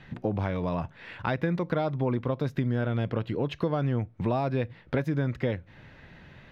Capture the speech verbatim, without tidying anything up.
obhajovala. Aj tentokrát boli protesty mierené proti očkovaniu, vláde, prezidentke